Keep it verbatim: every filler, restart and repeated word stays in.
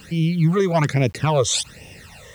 you really want to kind of tell us